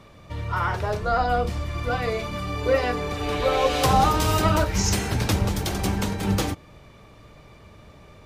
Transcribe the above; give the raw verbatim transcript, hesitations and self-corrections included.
And I love playing with Roblox.